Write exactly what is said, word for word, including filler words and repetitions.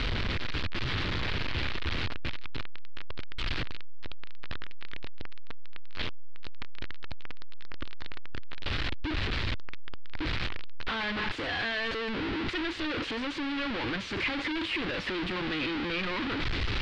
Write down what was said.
呃呃，这个是其实是因为我们是开车去的，所以就没没有。